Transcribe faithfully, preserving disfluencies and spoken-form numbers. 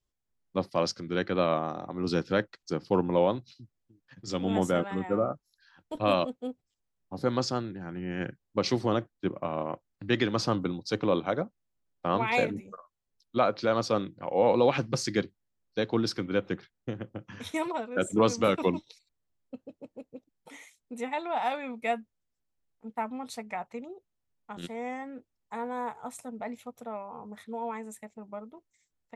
لف على اسكندريه كده، عملوا زي تراك زي فورمولا واحد زي ما هم بيعملوا مثلا. كده. اه عارفين مثلا يعني بشوف هناك تبقى بيجري مثلا بالموتوسيكل ولا حاجه، تمام تلاقي. وعادي. لا تلاقي مثلا أو لو واحد بس جري تلاقي كل اسكندريه بتجري. يا نهار بقت الوثب اسود. بقى كله. دي حلوة قوي بجد. انت عموما شجعتني، م- عشان انا اصلا بقالي فترة مخنوقة وعايزة اسافر برضو.